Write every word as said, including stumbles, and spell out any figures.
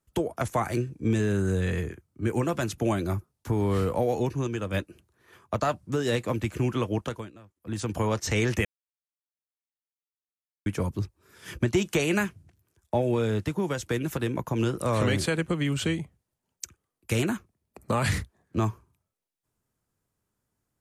stor erfaring med, øh, med undervandsboringer på øh, over otte hundrede meter vand. Og der ved jeg ikke, om det er Knud eller Ruth, der går ind og, og ligesom prøver at tale der i jobbet. Men det er i Ghana, og øh, det kunne jo være spændende for dem at komme ned og... Kan man ikke tage det på V U C? Ghana? Nej. Nå.